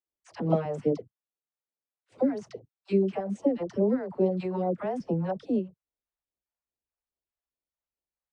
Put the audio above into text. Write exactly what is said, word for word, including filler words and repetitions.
Customize it. First, you can set it to work when you are pressing a key.